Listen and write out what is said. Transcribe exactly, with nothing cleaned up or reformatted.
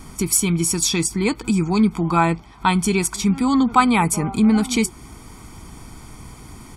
В семьдесят шесть лет его не пугает, а интерес к чемпиону понятен. Именно в честь